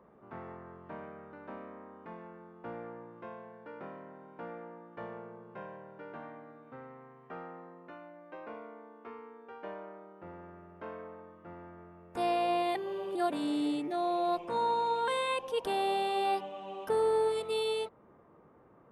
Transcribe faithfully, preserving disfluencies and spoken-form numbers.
天よりの声聞け